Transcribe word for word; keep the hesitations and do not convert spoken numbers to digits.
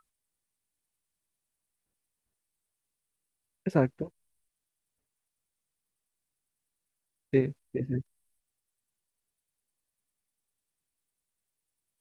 Exacto. Sí, sí, sí.